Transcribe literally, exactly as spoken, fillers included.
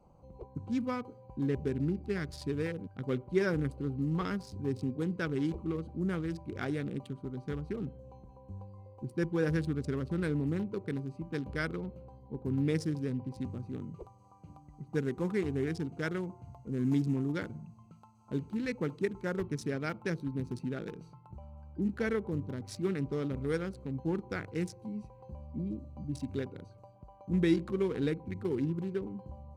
GiveUp le permite acceder a cualquiera de nuestros más de cincuenta vehículos una vez que hayan hecho su reservación. Usted puede hacer su reservación al momento que necesite el carro o con meses de anticipación. Usted recoge y regresa el carro en el mismo lugar. Alquile cualquier carro que se adapte a sus necesidades. Un carro con tracción en todas las ruedas, comporta esquís y bicicletas. Un vehículo eléctrico o híbrido